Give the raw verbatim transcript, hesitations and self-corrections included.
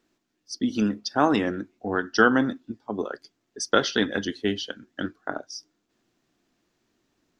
Speaking Italian or German in public, especially in education and press.